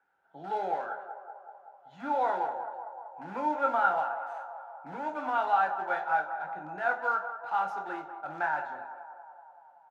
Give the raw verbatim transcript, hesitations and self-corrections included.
Lord, you are Lord. Move in my life. Move in my life the way I, I could never possibly imagine.